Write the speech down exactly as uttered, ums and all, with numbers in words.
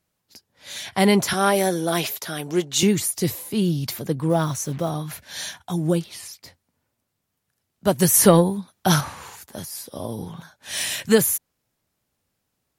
An entire lifetime reduced to feed for the grass above, a waste. But the soul, oh, the soul, the